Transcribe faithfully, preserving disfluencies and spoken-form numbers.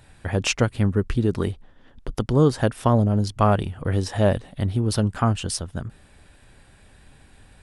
had struck him repeatedly, but the blows had fallen on his body or his head, and he was unconscious of them.